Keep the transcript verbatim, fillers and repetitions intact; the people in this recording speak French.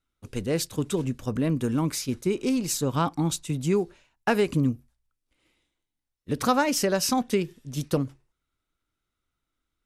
pédestre autour du problème de l'anxiété et il sera en studio avec nous. Le travail, c'est la santé, dit-on.